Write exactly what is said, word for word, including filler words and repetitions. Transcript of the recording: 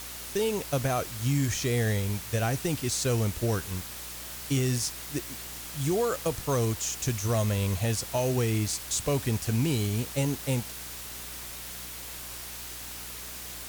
thing about you sharing that I think is so important is that your approach to drumming has always spoken to me, and and